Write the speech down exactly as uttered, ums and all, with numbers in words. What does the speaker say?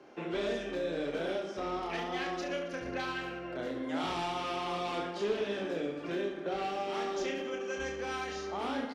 ብንረሳ ቀኛችንም ትክዳን ቀኛችንም ትክዳን አንቺን ብንዘነጋሽ